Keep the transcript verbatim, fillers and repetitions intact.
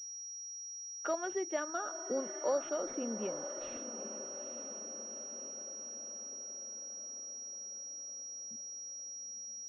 ¿Cómo se llama un oso sin dientes?